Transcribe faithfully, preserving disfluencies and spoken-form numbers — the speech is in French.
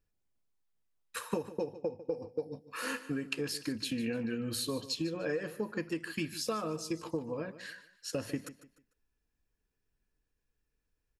Mais qu'est-ce que tu viens de nous sortir là? Il faut que tu écrives ça, hein, c'est trop vrai. Ça fait